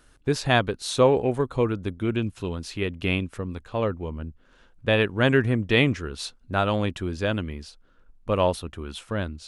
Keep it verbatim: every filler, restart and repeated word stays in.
This habit so overcoated the good influence he had gained from the colored woman that it rendered him dangerous not only to his enemies, but also to his friends.